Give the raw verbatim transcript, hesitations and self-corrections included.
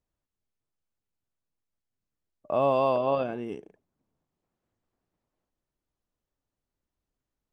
اه اه اه يعني